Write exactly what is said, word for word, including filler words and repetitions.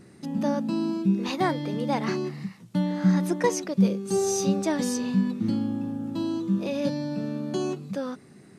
と目なんて見たら恥ずかしくて死んじゃうし。えーっと